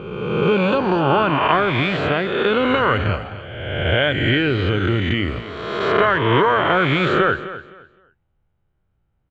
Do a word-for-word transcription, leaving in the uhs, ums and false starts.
The number one R V site in America. That is a good deal. Start your R V search.